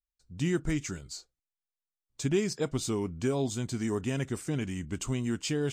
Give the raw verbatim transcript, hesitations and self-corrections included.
Dear patrons, today's episode delves into the organic affinity between your cherished